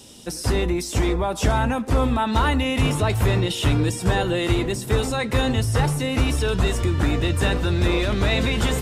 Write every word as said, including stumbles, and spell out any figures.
A city street while trying to put my mind at ease, like finishing this melody. This feels like a necessity, so this could be the death of me, or maybe just